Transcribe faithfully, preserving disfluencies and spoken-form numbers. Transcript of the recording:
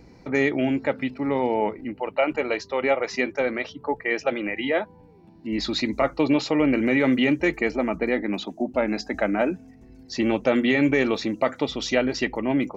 de un capítulo importante en la historia reciente de México, que es la minería y sus impactos no solo en el medio ambiente, que es la materia que nos ocupa en este canal, sino también de los impactos sociales y económicos.